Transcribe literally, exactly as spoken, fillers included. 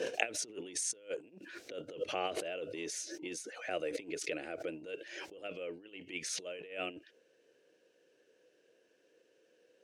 absolutely certain that the path out of this is how they think it's going to happen, that we'll have a really big slowdown